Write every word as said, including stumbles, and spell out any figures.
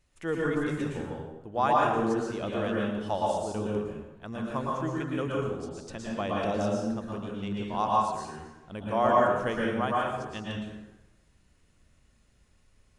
After a brief interval, the wide doors at the other end of the hall slid open, and there hung trooped notables attended by a dozen company native officers and a guard of Kragan rifles entered.